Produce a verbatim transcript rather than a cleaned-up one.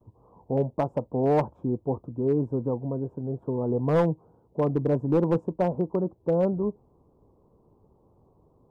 ou um passaporte português ou de alguma descendência ou alemão, quando brasileiro, você está reconectando